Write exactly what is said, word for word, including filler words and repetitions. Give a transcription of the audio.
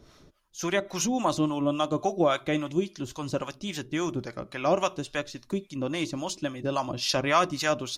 Suryakusuma sõnul on aga kogu aeg käinud võitlus konservatiivsete jõududega, kelle arvates peaksid kõik Indoneesia moslemid elama šariaadi seadus